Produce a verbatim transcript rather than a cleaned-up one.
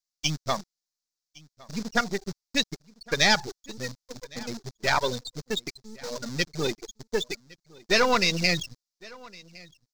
income. You become just statistics. You become average, and then and they just dabble in statistics. They want to manipulate your statistics. They don't want to enhance you. They don't want to enhance you.